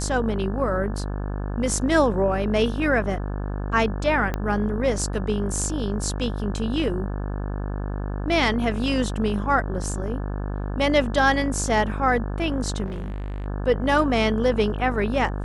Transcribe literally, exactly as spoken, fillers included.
so many words, Miss Milroy may hear of it. I daren't run the risk of being seen speaking to you. Men have used me heartlessly. Men have done and said hard things to me, but no man living ever yet